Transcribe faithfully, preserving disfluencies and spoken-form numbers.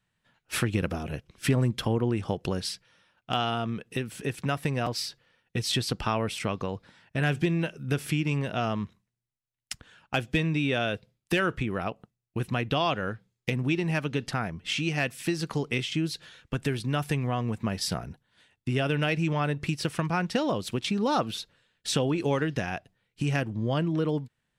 forget about it. Feeling totally hopeless. Um, if if nothing else, it's just a power struggle. And I've been the feeding, um, I've been the uh, therapy route with my daughter, and we didn't have a good time. She had physical issues, but there's nothing wrong with my son. The other night he wanted pizza from Pontillo's, which he loves. So we ordered that. He had one little